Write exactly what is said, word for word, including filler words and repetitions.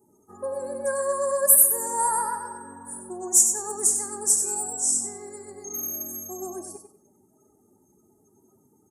有色无手上心事无言。